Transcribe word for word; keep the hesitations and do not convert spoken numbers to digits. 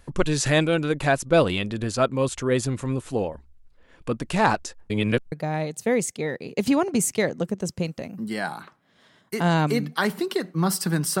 put his hand under the cat's belly and did his utmost to raise him from the floor. But the cat... guy, it's very scary. If you want to be scared, look at this painting. Yeah. It, um, it, I think it must have been such